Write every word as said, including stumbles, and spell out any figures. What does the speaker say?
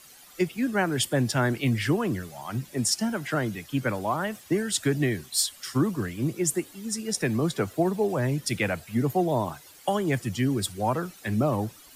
If you'd rather spend time enjoying your lawn instead of trying to keep it alive, there's good news. TruGreen is the easiest and most affordable way to get a beautiful lawn. All you have to do is water and mow